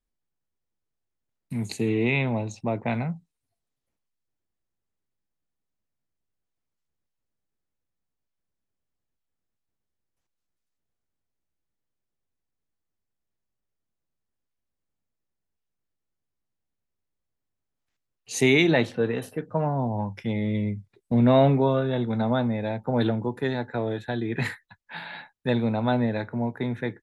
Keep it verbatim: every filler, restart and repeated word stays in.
Sí, más bacana. Sí, la historia es que como que un hongo de alguna manera, como el hongo que acabó de salir, de alguna manera como que infectó